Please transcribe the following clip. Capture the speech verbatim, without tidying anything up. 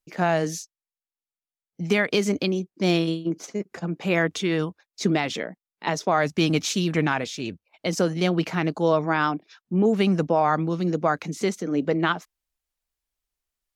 because there isn't anything to compare to, to measure as far as being achieved or not achieved. And so then we kind of go around moving the bar, moving the bar consistently, but not